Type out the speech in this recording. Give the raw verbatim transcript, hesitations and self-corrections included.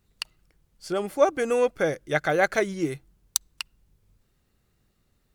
Sramfo binom pɛ yakayaka yie.